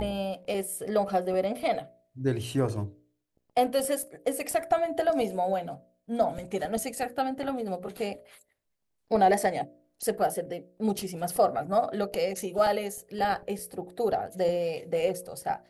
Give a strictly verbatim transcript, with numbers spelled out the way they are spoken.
eh, es lonjas de berenjena. Delicioso. Entonces, es exactamente lo mismo. Bueno, no, mentira, no es exactamente lo mismo porque una lasaña se puede hacer de muchísimas formas, ¿no? Lo que es igual es la estructura de, de esto. O sea,